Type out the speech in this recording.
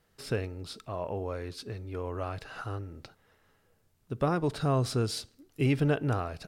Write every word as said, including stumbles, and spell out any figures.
things are always in your right hand. The Bible tells us, even at night